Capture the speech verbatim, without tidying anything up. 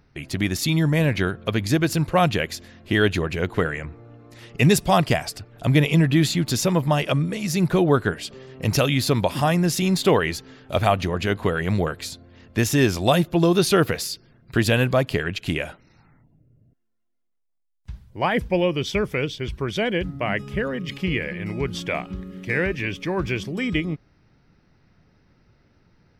to be the Senior Manager of Exhibits and Projects here at Georgia Aquarium. In this podcast, I'm going to introduce you to some of my amazing coworkers and tell you some behind-the-scenes stories of how Georgia Aquarium works. This is Life Below the Surface, presented by Carriage Kia. Life Below the Surface is presented by Carriage Kia in Woodstock. Carriage is Georgia's leading